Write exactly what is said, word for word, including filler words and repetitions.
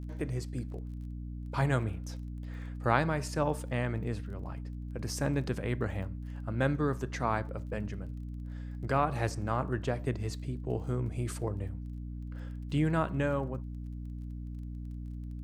his people? By no means. For I myself am an Israelite, a descendant of Abraham, a member of the tribe of Benjamin. God has not rejected his people whom he foreknew. Do you not know what